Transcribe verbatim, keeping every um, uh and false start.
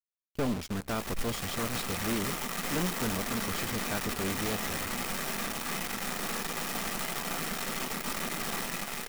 Κι όμως μετά από τόσες ώρες σχεδίου δεν μου φαινόταν πως είχε κάτι το ιδιαίτερο.